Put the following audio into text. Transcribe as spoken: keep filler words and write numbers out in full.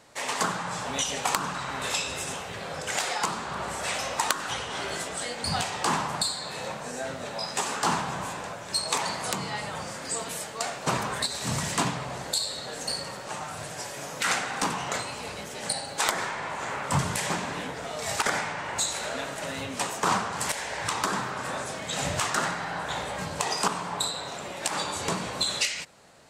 Make it.